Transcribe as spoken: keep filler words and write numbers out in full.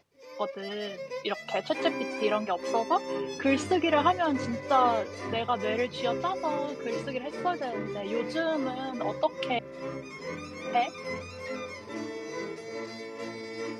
거든. 이렇게 챗지피티 이런 게 없어서 글쓰기를 하면 진짜 내가 뇌를 쥐어짜서 글쓰기를 했어야 되는데 요즘은 어떻게 해?